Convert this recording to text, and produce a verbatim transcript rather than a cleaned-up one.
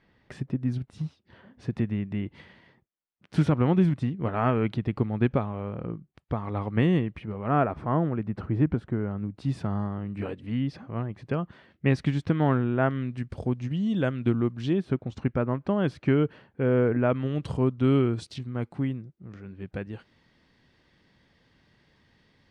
c'était des outils, c'était des, des tout simplement des outils, voilà, euh, qui étaient commandés par euh, par l'armée, et puis bah voilà, à la fin, on les détruisait parce qu'un outil, ça a un, une durée de vie, ça, voilà, et cetera. Mais est-ce que justement l'âme du produit, l'âme de l'objet se construit pas dans le temps? Est-ce que euh, la montre de Steve McQueen, je ne vais pas dire